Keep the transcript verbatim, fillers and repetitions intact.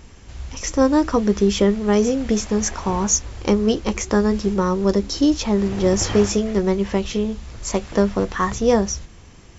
External competition, rising business costs and weak external demand were the key challenges facing the manufacturing sector for the past years.